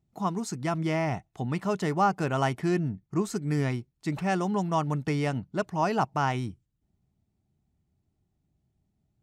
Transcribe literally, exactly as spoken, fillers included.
ความรู้สึกย่ำแย่ผมไม่เข้าใจว่าเกิดอะไรขึ้นรู้สึกเหนื่อยจึงแค่ล้มลงนอนบนเตียงและพลอยหลับไป